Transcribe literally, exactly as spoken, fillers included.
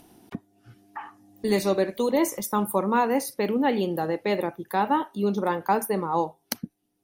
Les obertures estan formades per una llinda de pedra picada i uns brancals de maó.